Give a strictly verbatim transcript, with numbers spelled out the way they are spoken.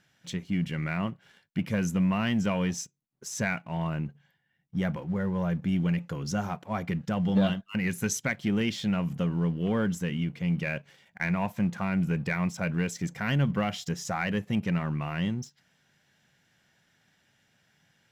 such a huge amount, because the mind's always sat on, yeah, but where will I be when it goes up? Oh, I could double yeah. my money. It's the speculation of the rewards that you can get. And oftentimes the downside risk is kind of brushed aside, I think, in our minds.